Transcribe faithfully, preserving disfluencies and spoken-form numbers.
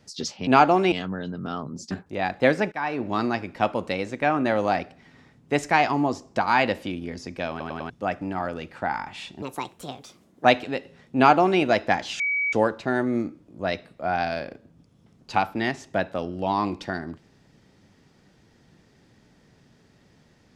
It's just not only hammer in the mountains. Yeah, there's a guy who won like a couple days ago, and they were like, this guy almost died a few years ago in like gnarly crash. And it's like, dude. Like, not only like that sh short-term like uh, toughness, but the long-term.